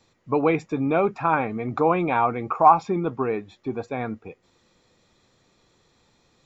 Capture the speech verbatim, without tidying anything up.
but wasted no time in going out and crossing the bridge to the sandpit.